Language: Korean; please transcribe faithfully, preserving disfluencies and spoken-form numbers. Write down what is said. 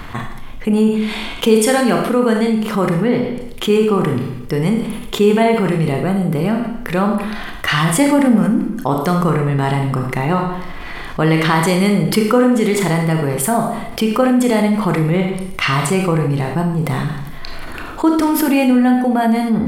흔히 개처럼 옆으로 걷는 걸음을 개걸음 또는 개발걸음이라고 하는데요. 그럼 가재걸음은 어떤 걸음을 말하는 걸까요? 원래 가재는 뒷걸음질을 잘한다고 해서 뒷걸음질하는 걸음을 가재걸음이라고 합니다. 호통 소리에 놀란 꼬마는